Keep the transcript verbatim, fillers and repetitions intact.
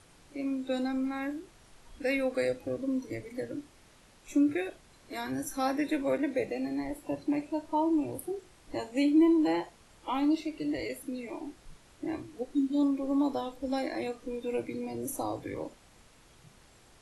benim dönemlerde yoga yapıyordum diyebilirim. Çünkü yani sadece böyle bedenini esnetmekle kalmıyorsun. Ya zihnin de aynı şekilde esniyor. Yani bulunduğun duruma daha kolay ayak uydurabilmeni sağlıyor.